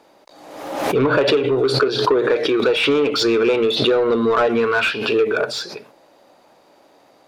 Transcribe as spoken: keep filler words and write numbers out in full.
И мы хотели бы высказать кое-какие уточнения к заявлению, сделанному ранее нашей делегацией.